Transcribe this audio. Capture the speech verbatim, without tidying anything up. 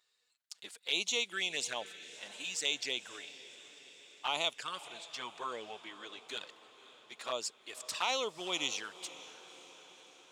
If A J Green is healthy, and he's A J Green, I have confidence Joe Burrow will be really good. Because if Tyler Boyd is your